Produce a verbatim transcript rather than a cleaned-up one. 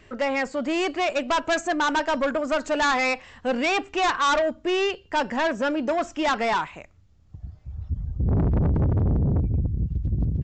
गए हैं सुधीर, एक बार फिर से मामा का बुलडोजर चला है। रेप के आरोपी का घर जमींदोज किया गया है।